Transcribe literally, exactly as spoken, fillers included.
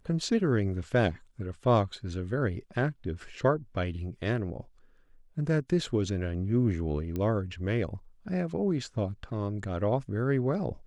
Considering the fact that a fox is a very active, sharp-biting animal, and that this was an unusually large male, I have always thought Tom got off very well.